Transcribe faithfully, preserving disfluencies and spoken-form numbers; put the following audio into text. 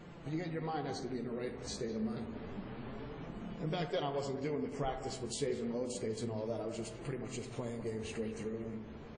And again, your mind has to be in the right state of mind. And back then, I wasn't doing the practice with saves and load states and all that. I was just pretty much just playing games straight through.